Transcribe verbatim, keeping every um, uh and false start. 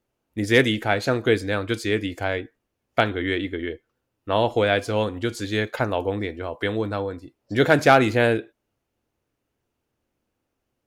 你直接离开，像 Grace 那样就直接离开半个月一个月，然后回来之后你就直接看老公脸就好，不用问他问题，你就看家里现在